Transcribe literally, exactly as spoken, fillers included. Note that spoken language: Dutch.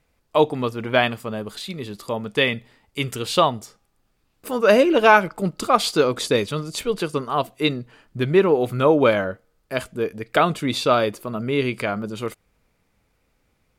Ook omdat we er weinig van hebben gezien, is het gewoon meteen interessant. Ik vond het hele rare contrasten ook steeds. Want het speelt zich dan af in the middle of nowhere. Echt de, de countryside van Amerika met een soort